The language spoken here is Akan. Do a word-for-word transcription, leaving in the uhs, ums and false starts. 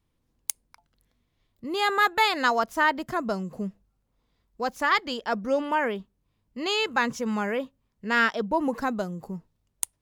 Nneɛma bɛn na wɔtaa de ka banku? Wɔtaa de aburommmɔre ne bankye mmɔre na ɛbɔ mu ka banku.